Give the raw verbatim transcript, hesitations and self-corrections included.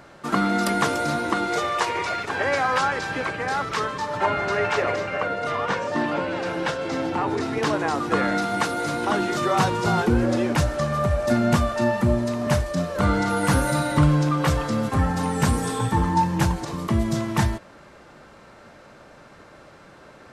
Hey, all right, it's Jim Casper, Home Radio. How we feeling out there? How's your drive time commute?